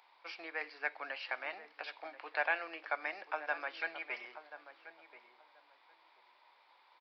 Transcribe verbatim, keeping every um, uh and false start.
Els nivells de coneixement es computaran únicament el de major nivell.